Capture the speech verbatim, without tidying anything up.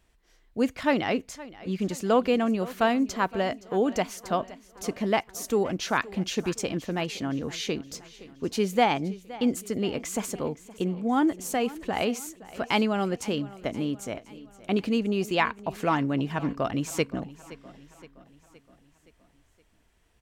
With Conote, you can just log in on your phone, tablet or desktop to collect, store and track contributor information on your shoot, which is then instantly accessible in one safe place for anyone on the team that needs it. And you can even use the app offline when you haven't got any signal.